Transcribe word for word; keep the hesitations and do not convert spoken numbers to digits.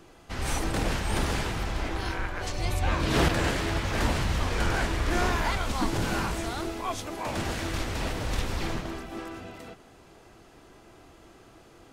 Possible.